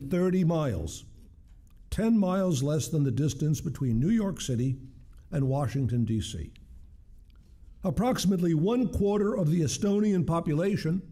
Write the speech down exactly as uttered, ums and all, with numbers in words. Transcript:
thirty miles, ten miles less than the distance between New York City and Washington, D C Approximately one quarter of the Estonian population